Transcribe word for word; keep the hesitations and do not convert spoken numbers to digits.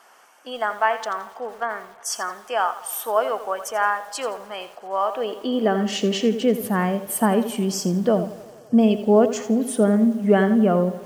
伊朗外长顾问强调，所有国家就美国对伊朗实施制裁采取行动。美国储存原油